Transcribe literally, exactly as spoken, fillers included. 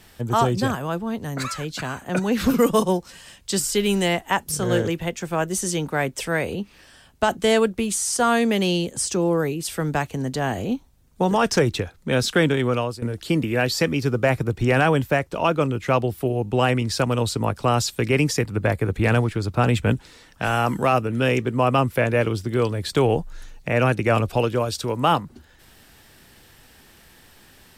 And the oh, teacher? No, I won't name the teacher. And we were all just sitting there absolutely yeah. petrified. This is in grade three. But there would be so many stories from back in the day. Well, my teacher you know, screamed at me when I was in a kindy. You know, sent me to the back of the piano. In fact, I got into trouble for blaming someone else in my class for getting sent to the back of the piano, which was a punishment, um, rather than me. But my mum found out it was the girl next door, and I had to go and apologise to her mum.